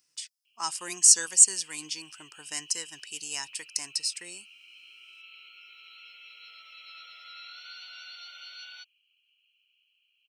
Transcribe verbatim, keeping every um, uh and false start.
offering services ranging from preventive and pediatric dentistry,